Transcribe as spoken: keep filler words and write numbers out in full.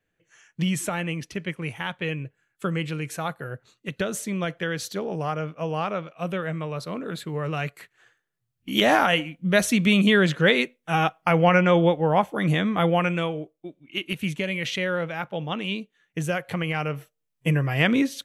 these signings typically happen for Major League Soccer, it does seem like there is still a lot of a lot of other M L S owners who are like, yeah, Messi being here is great. Uh, I want to know what we're offering him. I want to know if he's getting a share of Apple money. Is that coming out of Inter Miami's